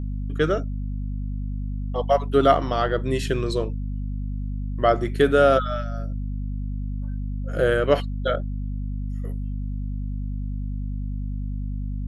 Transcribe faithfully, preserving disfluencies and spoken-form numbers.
كده. فبرضه لا، ما عجبنيش النظام. بعد كده آه، رحت.